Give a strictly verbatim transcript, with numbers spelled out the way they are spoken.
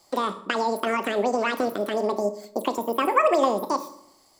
The barrier you spend a lot of time reading, writing, spending time even with the, these creatures themselves. What would we lose if